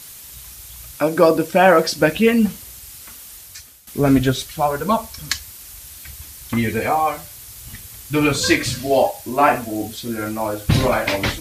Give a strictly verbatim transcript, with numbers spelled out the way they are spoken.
I've got the Ferox back in. Let me just power them up. Here they are. Those are six watt light bulbs, so they're not as bright.